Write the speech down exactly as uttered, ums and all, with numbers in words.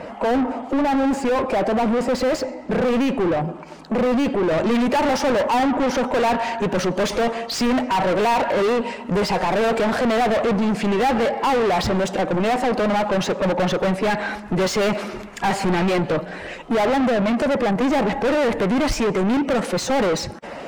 con un anuncio que a todas luces es ridículo. Ridículo, limitarlo solo a un curso escolar y, por supuesto, sin arreglar el desacarreo que han generado en infinidad de aulas en nuestra comunidad autónoma como consecuencia de ese hacinamiento. Y hablan de aumento de plantilla después de despedir a siete mil profesores.